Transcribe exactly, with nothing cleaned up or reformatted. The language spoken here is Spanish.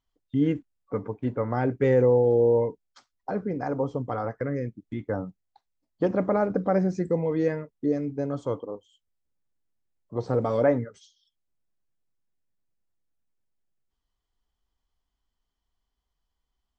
Sí, fue un poquito mal, pero al final vos son palabras que nos identifican. ¿Qué otra palabra te parece así como bien, bien de nosotros, los salvadoreños?